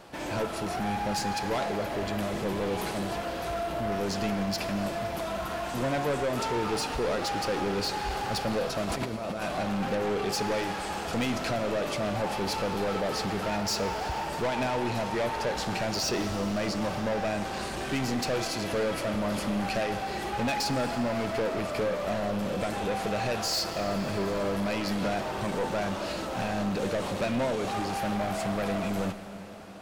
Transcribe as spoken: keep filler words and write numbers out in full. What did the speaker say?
Helpful for me personally to write the record, you know, I've got a lot of kind of, all of those demons came out. Whenever I go on tour, the support acts we take with us, I spend a lot of time thinking about that, and it's a way for me to kind of like try and hopefully spread the word about some good bands. So right now we have the Architects from Kansas City, who are an amazing rock and roll band. Beans and Toast is a very old friend of mine from the U K. The next American one we've got, we've got um, a band called Off of the Heads, um, who are an amazing band, punk rock band, and a guy called Ben Marwood, who's a friend of mine from Reading, England.